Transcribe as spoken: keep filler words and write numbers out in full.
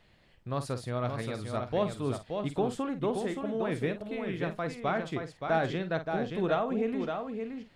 Nossa Senhora, Nossa Rainha Senhora, dos Apóstolos, Apóstolos, e consolidou-se aí como um evento que já faz parte da agenda cultural e religiosa.